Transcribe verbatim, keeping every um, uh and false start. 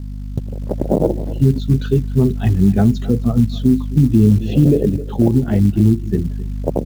Hierzu trägt man einen Ganzkörperanzug, in den viele Elektroden eingelegt sind.